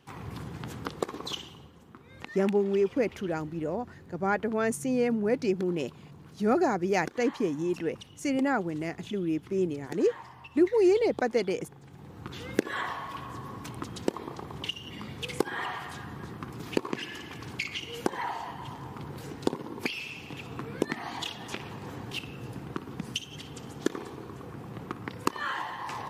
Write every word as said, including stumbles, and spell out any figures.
ရန်ပုံငွေအဖွဲ့ထူထောင်ပြီးတော့ကမ္ဘာတဝန်းဆင်းရဲမွဲတေမှုနဲ့ယောဂဗျာတိုက်ဖြည့်ရေးအတွက်စေတနာဝန်ထမ်းအလှူတွေပေးနေတာလေလူမှုရေးနဲ့ပတ်သက်တဲ့